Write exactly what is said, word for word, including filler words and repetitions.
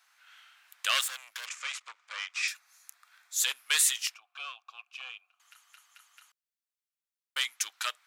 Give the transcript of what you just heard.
Dozen got Facebook page. Send message to girl called Jane. Going to cut